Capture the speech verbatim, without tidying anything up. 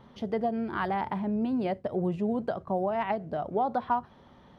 مشددا على أهمية وجود قواعد واضحة